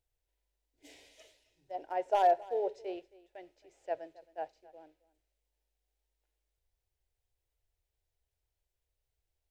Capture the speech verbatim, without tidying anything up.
Then Isaiah forty, twenty-seven to thirty-one.